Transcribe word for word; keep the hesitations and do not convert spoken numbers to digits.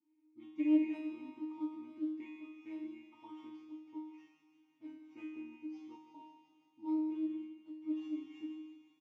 We think we are going to continue to take a fairly cautious approach and flatten the slope of monetary appreciation.